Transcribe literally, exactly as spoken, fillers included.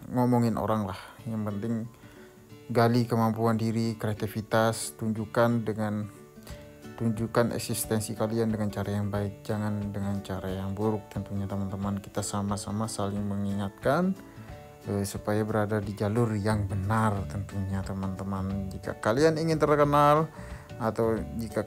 ngomongin orang lah. Yang penting gali kemampuan diri, kreativitas, tunjukkan dengan tunjukkan eksistensi kalian dengan cara yang baik, jangan dengan cara yang buruk tentunya teman-teman. Kita sama-sama saling mengingatkan eh, supaya berada di jalur yang benar tentunya teman-teman. Jika kalian ingin terkenal atau jika